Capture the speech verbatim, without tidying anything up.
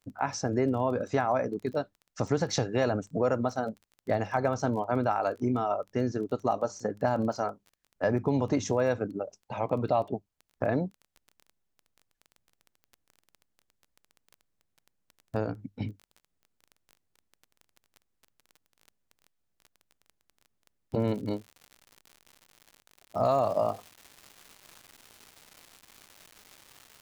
احسن ليه ان هو بيبقى فيه عوائد وكده، ففلوسك شغاله مش مجرد مثلا يعني حاجه مثلا معتمده على القيمه بتنزل وتطلع بس زي الذهب مثلا. آه، بيكون بطيء شويه في التحركات بتاعته. فاهم؟ آه، م- م. اه اه